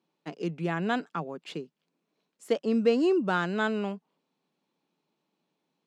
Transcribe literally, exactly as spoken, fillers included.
aduanan awɔtwe. Sɛ mbenyin baanan no